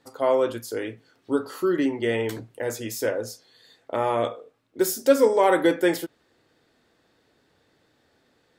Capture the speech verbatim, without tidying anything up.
college. It's a recruiting game, as he says. Uh, this does a lot of good things for